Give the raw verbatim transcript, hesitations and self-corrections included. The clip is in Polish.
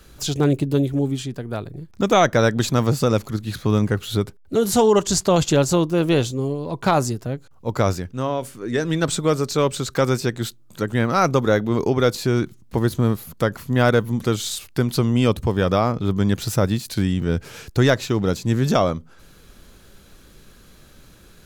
patrzysz na nie, kiedy do nich mówisz i tak dalej, nie? No tak, ale jakbyś na wesele w krótkich spodenkach przyszedł. No to są uroczystości, ale są te, wiesz, no okazje, tak? Okazje. No, ja, mi na przykład zaczęło przeszkadzać, jak już tak miałem, a dobra, jakby ubrać się, powiedzmy, w, tak w miarę też w tym, co mi odpowiada, żeby nie przesadzić, czyli to jak się ubrać, nie wiedziałem.